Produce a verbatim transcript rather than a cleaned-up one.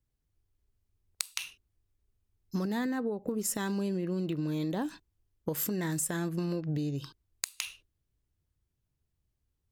munaana bw'okubisaamu emirundi mwenda ofuna nsanvu mu bbiri.